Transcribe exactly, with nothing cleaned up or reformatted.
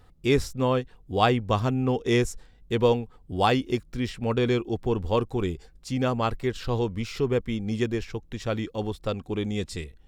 S নয়, Y বাহান্ন S এবং ওয়াই একত্রিশ মডেলের ওপর ভর করে চীনা মার্কেটসহ বিশ্বব্যাপী নিজেদের শক্তিশালী অবস্থান করে নিয়েছে